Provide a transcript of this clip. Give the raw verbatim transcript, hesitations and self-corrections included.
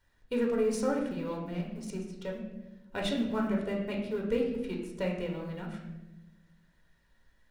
Everybody is sorry for you, old man, he says to Jim. I shouldn't wonder if they'd make you a beak if you'd stayed there long enough.